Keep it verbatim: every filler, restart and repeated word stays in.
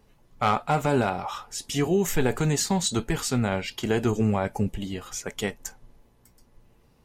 À Avalar, Spyro fait la connaissance de personnages qui l'aideront à accomplir sa quête.